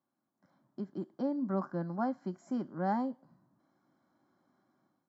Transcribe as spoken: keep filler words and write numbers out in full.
If it ain't broken, why fix it, right?